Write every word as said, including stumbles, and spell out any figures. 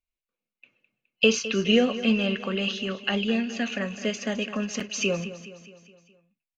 Estudió en el Colegio Alianza Francesa de Concepción.